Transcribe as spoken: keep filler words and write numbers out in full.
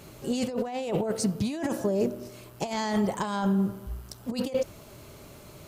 Either way, it works beautifully, and um, we get